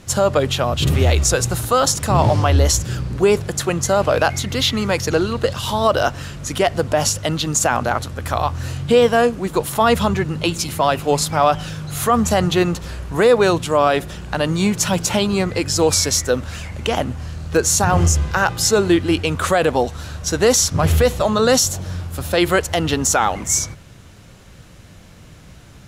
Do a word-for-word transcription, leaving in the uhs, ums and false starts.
turbocharged V eight. So it's the first car on my list with a twin turbo. That traditionally makes it a little bit harder to get the best engine sound out of the car. Here though, we've got five hundred eighty-five horsepower, front-engined, rear-wheel drive, and a new titanium exhaust system. Again, that sounds absolutely incredible. So this, my fifth on the list for favourite engine sounds.